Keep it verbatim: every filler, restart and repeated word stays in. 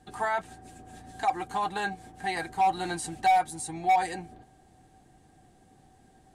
The crab, a couple of codlin, Pete had a codlin and some dabs and some whiting.